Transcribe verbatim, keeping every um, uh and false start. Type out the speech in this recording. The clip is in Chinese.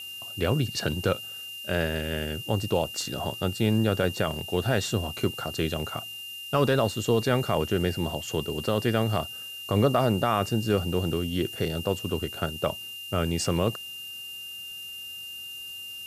聊里程的，呃，忘记多少集了哈。那今天要再讲国泰世华 Cube 卡这一张卡。那我得老实说，这张卡我觉得没什么好说的。我知道这张卡广告打很大，甚至有很多很多业配，然后到处都可以看得到。呃，你什么